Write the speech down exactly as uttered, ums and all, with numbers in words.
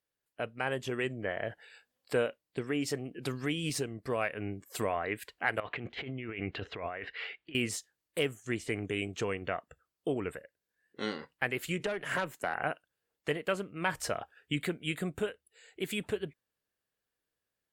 a manager in there that the reason the reason Brighton thrived and are continuing to thrive is everything being joined up, all of it. Mm. And if you don't have that, then it doesn't matter. You can you can put if you put the